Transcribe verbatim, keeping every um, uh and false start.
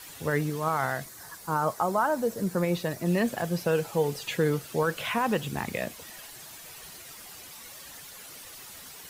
where you are. Uh, a lot of this information in this episode holds true for cabbage maggot.